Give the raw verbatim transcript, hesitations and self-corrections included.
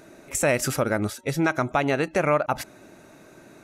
extraer sus órganos. Es una campaña de terror absurda.